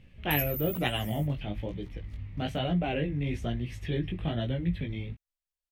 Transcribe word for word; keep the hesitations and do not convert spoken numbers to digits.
قرارداد رقم‌ها متفاوته. مثلا برای نیسان ایکس تریل تو کانادا میتونید